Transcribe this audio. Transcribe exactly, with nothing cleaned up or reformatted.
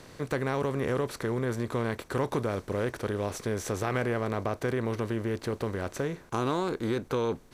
tak na úrovni Európskej únie vznikol nejaký Crocodile projekt, ktorý vlastne sa zameriava na batérie. Možno vy viete o tom viacej? Áno, je to